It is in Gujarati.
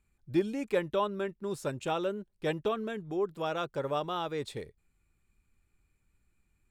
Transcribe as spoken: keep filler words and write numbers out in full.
દિલ્હી કેન્ટોનમેન્ટનું સંચાલન કેન્ટોનમેન્ટ બોર્ડ દ્વારા કરવામાં આવે છે.